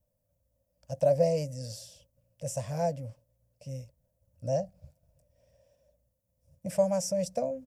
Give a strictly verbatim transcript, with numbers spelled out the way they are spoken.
através dessa rádio, que, né? Informações tão